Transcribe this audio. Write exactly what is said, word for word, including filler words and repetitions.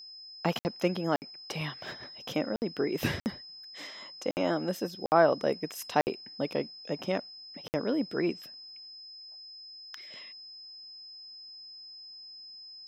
I kept thinking, like, damn, I can't really breathe. Damn, this is wild. Like, it's tight. Like, I, I can't, I can't really breathe.